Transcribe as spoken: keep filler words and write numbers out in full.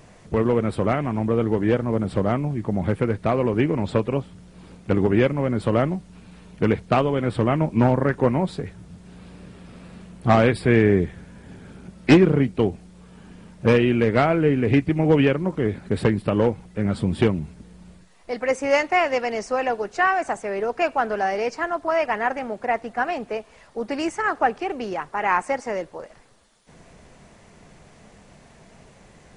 pueblo venezolano, a nombre del gobierno venezolano, y como jefe de Estado lo digo, nosotros, del gobierno venezolano, el Estado venezolano no reconoce a ese írrito e ilegal e ilegítimo gobierno que, que se instaló en Asunción. El presidente de Venezuela, Hugo Chávez, aseveró que cuando la derecha no puede ganar democráticamente, utiliza cualquier vía para hacerse del poder.